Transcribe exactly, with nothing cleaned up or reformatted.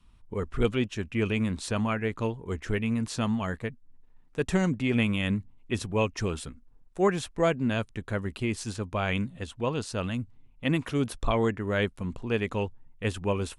or privilege of dealing in some article or trading in some market, the term dealing in is well chosen, for it is broad enough to cover cases of buying as well as selling and includes power derived from political as well as